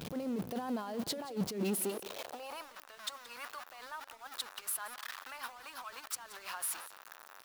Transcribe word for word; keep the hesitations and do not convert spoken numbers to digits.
ਆਪਣੇ ਮਿੱਤਰਾਂ ਨਾਲ ਚੜ੍ਹਾਈ ਚੜ੍ਹੀ ਸੀ। ਮੇਰੇ ਮਿੱਤਰ ਜੋ ਮੇਰੇ ਤੋਂ ਪਹਿਲਾਂ ਪਹੁੰਚ ਚੁੱਕੇ ਸਨ, ਮੈਂ ਹੌਲੀ ਹੌਲੀ ਚੱਲ ਰਿਹਾ ਸੀ।